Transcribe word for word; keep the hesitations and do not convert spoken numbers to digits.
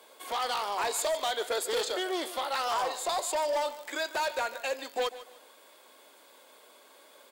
Farahàn. I saw manifestation. Èmi rí ìfarahàn. I saw someone greater than anybody.